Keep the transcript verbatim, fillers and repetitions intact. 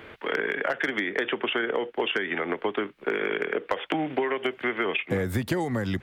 ε, ακριβή, έτσι όπως, όπως έγιναν. Οπότε ε, επ' αυτού μπορώ να το επιβεβαιώσω. Ε, δικαιούμαι λοιπόν.